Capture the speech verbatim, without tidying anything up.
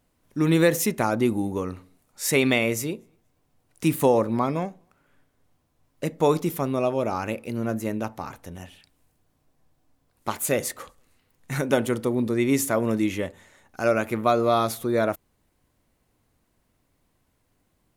L'università di Google. Sei mesi, ti formano e poi ti fanno lavorare in un'azienda partner. Pazzesco. Da un certo punto di vista uno dice, allora che vado a studiare a